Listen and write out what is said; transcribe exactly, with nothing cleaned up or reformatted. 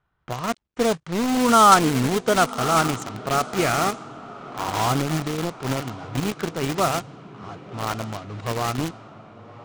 पात्रपूर्णानि नूतनफलानि सम्प्राप्य आनन्देन पुनर्नवीकृत इव आत्मानम् अनुभवामि।